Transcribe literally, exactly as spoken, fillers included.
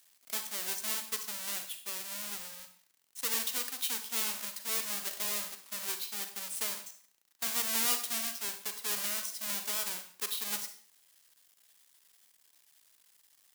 After I was now fit and match for an animal. So when Chokichi came and told me the errand upon which he had been sent, I had no alternative but to announce to my daughter that she must